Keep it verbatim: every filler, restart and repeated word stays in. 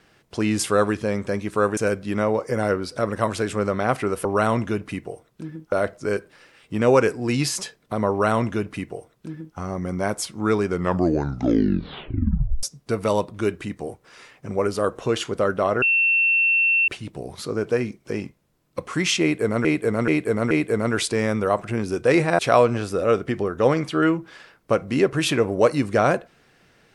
pleased for everything. Thank you for everything. Said, you know, and I was having a conversation with him after the around good people. Mm-hmm. The fact that, you know what, at least I'm around good people. Mm-hmm. Um, and that's really the number one goal. Develop good people. And what is our push with our daughter? People, so that they, they appreciate and understand and understand and understand and understand their opportunities that they have, challenges that other people are going through, but be appreciative of what you've got.